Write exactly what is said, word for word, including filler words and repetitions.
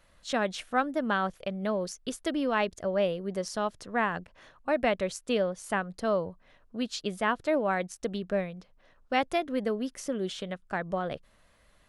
Charge from the mouth and nose is to be wiped away with a soft rag, or better still, some tow, which is afterwards to be burned, wetted with a weak solution of carbolic.